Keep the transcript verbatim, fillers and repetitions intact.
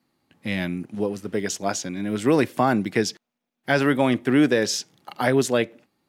and what was the biggest lesson. And it was really fun because as we were going through this, I was like,